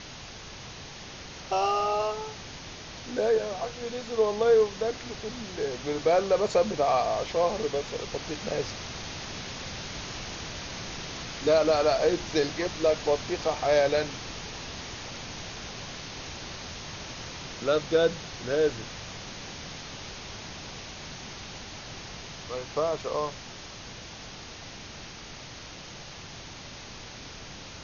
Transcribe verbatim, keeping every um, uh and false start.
آه لا يا عمي نزل والله، وبناكله طول بقالنا مثلا بتاع شهر مثلا بطيخ نازل. لا لا لا انزل جيب لك بطيخة حالا. لا بجد لازم. ما ينفعش اه.